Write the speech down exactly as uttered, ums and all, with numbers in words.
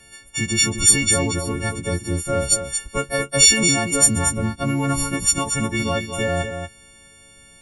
Judicial procedure would have had to go through first, but uh, assuming that doesn't happen, I mean, what else it's not going to be like, uh,